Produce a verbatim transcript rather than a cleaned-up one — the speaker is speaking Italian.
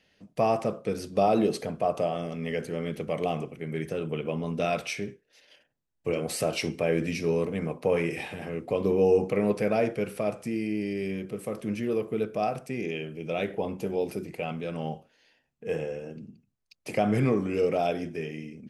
Scampata per sbaglio, scampata negativamente parlando, perché in verità volevamo andarci, volevamo starci un paio di giorni, ma poi eh, quando prenoterai per farti, per farti un giro da quelle parti, eh, vedrai quante volte ti cambiano, eh, ti cambiano gli orari